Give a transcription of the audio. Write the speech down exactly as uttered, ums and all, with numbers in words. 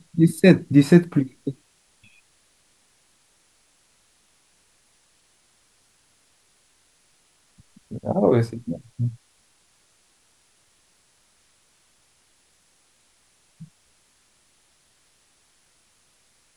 dix-sept, dix-sept plus. Ah ouais, c'est bien.